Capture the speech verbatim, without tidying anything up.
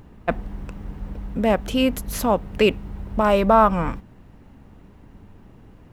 แบบแบบที่สอบติดไปบ้างอะ